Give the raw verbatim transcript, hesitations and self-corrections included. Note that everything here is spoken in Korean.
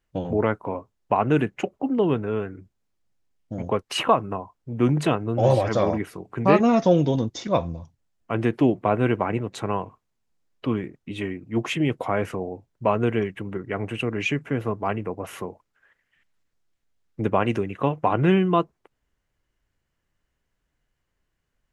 어, 뭐랄까, 마늘에 조금 넣으면은 어. 뭔가 티가 안 나. 넣는지 안 어, 넣는지 잘 맞아. 모르겠어. 근데, 하나 정도는 티가 안 나. 아, 근데 또 마늘을 많이 넣잖아. 또 이제 욕심이 과해서 마늘을 좀 양 조절을 실패해서 많이 넣어봤어. 근데 많이 넣으니까 마늘 맛